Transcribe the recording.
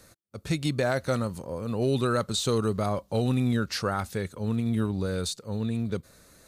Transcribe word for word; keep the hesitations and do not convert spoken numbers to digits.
a piggyback on a, an older episode about owning your traffic, owning your list, owning the